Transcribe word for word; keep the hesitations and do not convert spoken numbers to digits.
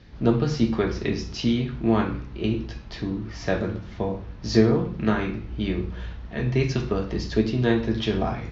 Number sequence is T one eight two seven four zero nine U and date of birth is twenty-ninth of July